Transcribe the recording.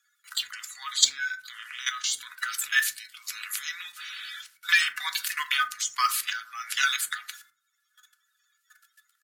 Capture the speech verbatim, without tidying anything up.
κυκλοφόρησε το βιβλίο στον καθρέφτη του Βερολίνου με υπότιτλο μια προσπάθεια να διαλευκάνει.